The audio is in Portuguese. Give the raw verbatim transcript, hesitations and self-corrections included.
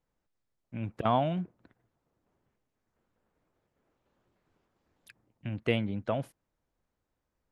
Então, entende? Então,